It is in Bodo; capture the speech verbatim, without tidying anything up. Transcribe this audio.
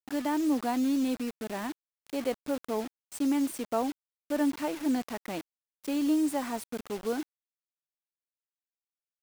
गोदान मुगानि नेभिफोरा केडेटफोरखौ सीमेनशिपआव फोरोंथाय होनो थाखाय सेइलिं जाहाजफोरखौबो